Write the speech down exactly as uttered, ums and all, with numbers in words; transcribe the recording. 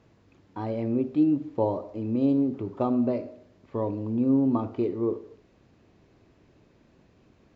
I am waiting for Emaline to come back from New Market Road